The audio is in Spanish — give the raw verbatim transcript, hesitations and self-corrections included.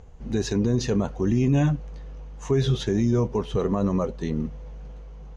Descendencia masculina, fue sucedido por su hermano Martín.